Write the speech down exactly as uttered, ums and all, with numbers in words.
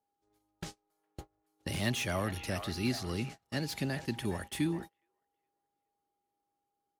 The hand shower detaches easily and is connected to our two